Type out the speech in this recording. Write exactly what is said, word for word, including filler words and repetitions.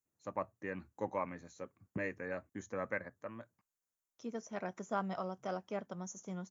sapattien kokoamisessa meitä ja ystäväperhettämme. Kiitos Herra, että saamme olla täällä kertomassa sinusta